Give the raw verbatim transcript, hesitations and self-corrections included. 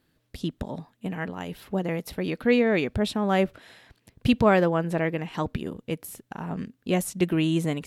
people in our life, whether it's for your career or your personal life. People are the ones that are going to help you. It's, um, yes, degrees and